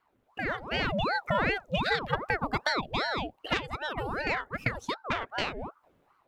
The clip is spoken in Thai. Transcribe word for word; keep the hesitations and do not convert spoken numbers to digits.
แบบนี้ก็ยังหาทำเป็นปกติได้ใครจะไม่รู้ล่ะว่าเขาคิดแบบนั้น